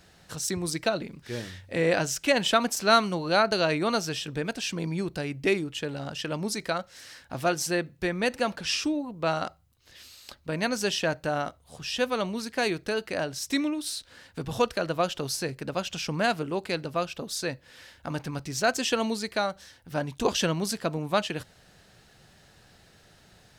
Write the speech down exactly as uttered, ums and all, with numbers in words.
יחסים מוזיקליים. כן. אז כן, שם אצלם נורד הרעיון הזה של באמת השמימיות, האידאיות של, ה, של המוזיקה, אבל זה באמת גם קשור ב, בעניין הזה שאתה חושב על המוזיקה יותר כעל סטימולוס, ופחות כעל דבר שאתה עושה, כדבר שאתה שומע ולא כעל דבר שאתה עושה. המתמטיזציה של המוזיקה והניתוח של המוזיקה במובן של